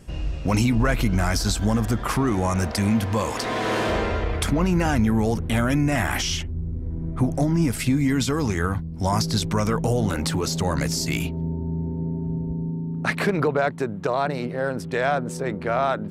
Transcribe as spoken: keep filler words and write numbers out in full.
when he recognizes one of the crew on the doomed boat, twenty-nine-year-old Aaron Nash, who only a few years earlier lost his brother Olin to a storm at sea. I couldn't go back to Donnie, Aaron's dad, and say, God,